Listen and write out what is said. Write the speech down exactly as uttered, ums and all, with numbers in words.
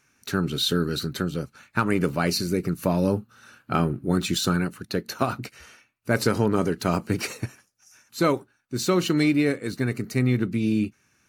in terms of service, in terms of how many devices they can follow um, once you sign up for TikTok. That's a whole nother topic. So the social media is going to continue to be